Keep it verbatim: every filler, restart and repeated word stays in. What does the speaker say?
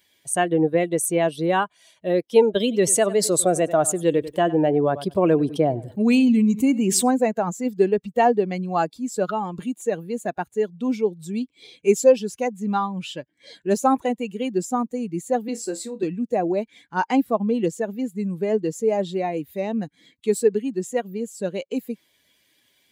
salle de nouvelles de C H G A. Euh, Kim Brie, de service aux soins intensifs de l'hôpital de Maniwaki pour le week-end. Oui, l'unité des soins intensifs de l'hôpital de Maniwaki sera en bris de service à partir d'aujourd'hui et ce jusqu'à dimanche. Le Centre intégré de santé et des services sociaux de l'Outaouais a informé le service des nouvelles de C H G A F M que ce bris de service serait effectué